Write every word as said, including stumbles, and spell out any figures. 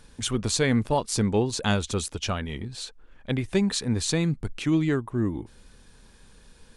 with the same thought symbols as does the Chinese, and he thinks in the same peculiar groove.